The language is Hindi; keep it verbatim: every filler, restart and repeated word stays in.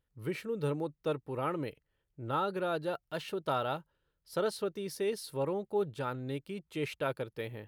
विष्णुधर्मोत्तर पुराण में नाग राजा अश्वतारा सरस्वती से स्वरों को जानने की चेष्टा करते हैं।